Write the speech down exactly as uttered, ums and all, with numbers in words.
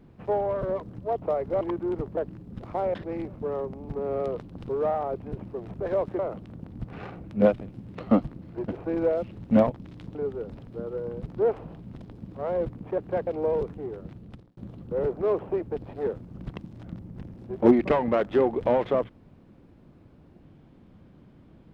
For what I got to do to hide me from uh, barrages from the hell come? Nothing. Did you see that? No. Look at this. That, uh, this, I'm checking low here. There is no seepage here. Did oh, you you're talking about Joe Alsop?